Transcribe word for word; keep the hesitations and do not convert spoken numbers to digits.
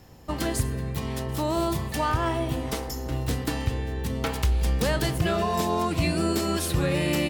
A whisper full of why. Well, it's no use waiting.